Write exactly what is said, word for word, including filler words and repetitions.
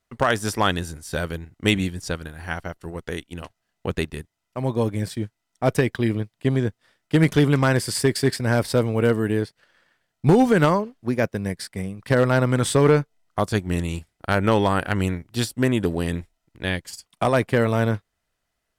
Surprised this line isn't seven, maybe even seven and a half after what they, you know, what they did. I'm gonna go against you. I'll take Cleveland. Give me the, give me Cleveland minus a six, six and a half, seven, whatever it is. Moving on, we got the next game, Carolina, Minnesota. I'll take Minnie. I have no line. I mean, just Minnie to win. Next, I like Carolina.